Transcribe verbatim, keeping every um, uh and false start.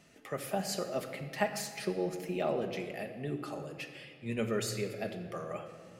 Professor of Contextual Theology at New College, University of Edinburgh.